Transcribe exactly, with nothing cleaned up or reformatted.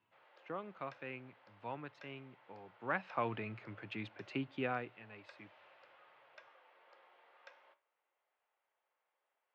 Strong coughing, vomiting, or breath holding can produce petechiae in a super.